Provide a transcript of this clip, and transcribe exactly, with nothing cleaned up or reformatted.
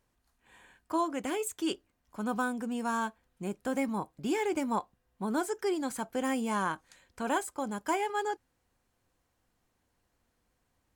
工具大好き。この番組はネットでもリアルでもものづくりのサプライヤートラスコ中山の